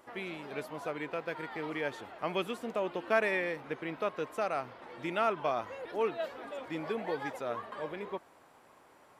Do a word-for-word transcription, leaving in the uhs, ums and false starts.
Responsabilitatea cred că e uriașă. Am văzut, sunt autocare de prin toată țara, din Alba, Olt, din Dâmbovița, au venit cu